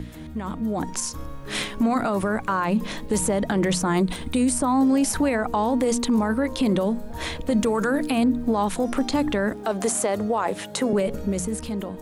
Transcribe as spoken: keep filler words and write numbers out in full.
Not once. Moreover, I, the said undersigned, do solemnly swear all this to Margaret Kendall, the daughter and lawful protector of the said wife, to wit, Missus Kendall.